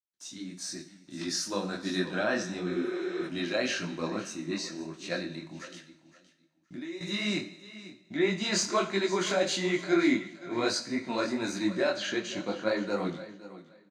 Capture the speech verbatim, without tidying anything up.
Птицы здесь словно передразнивали, в ближайшем болоте весело урчали лягушки. «Гляди, гляди, сколько лягушачьей икры!» — воскликнул один из ребят, шедший по краю дороги.